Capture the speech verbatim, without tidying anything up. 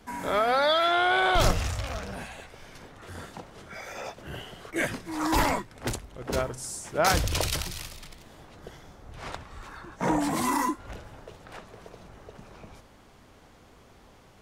Sai.